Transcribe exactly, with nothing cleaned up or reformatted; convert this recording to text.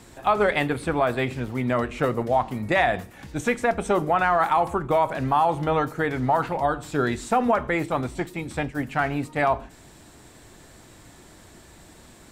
Other end of civilization as we know it show, The Walking Dead. The six-episode, one-hour Alfred Gough and Miles Miller created martial arts series somewhat based on the sixteenth century Chinese tale